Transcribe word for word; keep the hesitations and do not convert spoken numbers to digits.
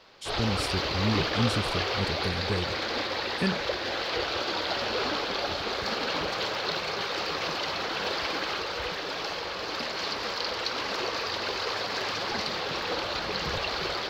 spannendste nieuwe inzichten met elkaar delen. En